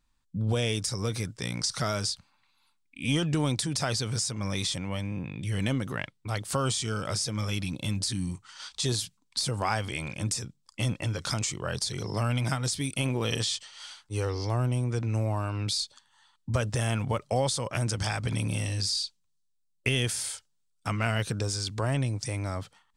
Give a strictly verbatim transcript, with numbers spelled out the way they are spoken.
way to look at things, because you're doing two types of assimilation when you're an immigrant. Like, first, you're assimilating into just surviving into in, in the country, right? So you're learning how to speak English, you're learning the norms. But then what also ends up happening is, if America does this branding thing of,